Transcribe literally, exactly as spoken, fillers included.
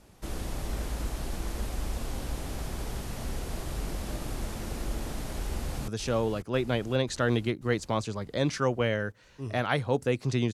The show, like Late Night Linux, starting to get great sponsors like Entroware, mm-hmm. and I hope they continue